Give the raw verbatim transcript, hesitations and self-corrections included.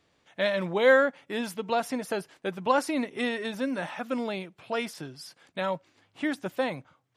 And where is the blessing? It says that the blessing is in the heavenly places. Now, here's the thing.